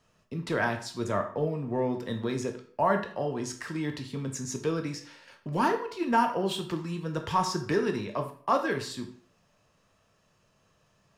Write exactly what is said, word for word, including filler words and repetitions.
interacts with our own world in ways that aren't always clear to human sensibilities, why would you not also believe in the possibility of other super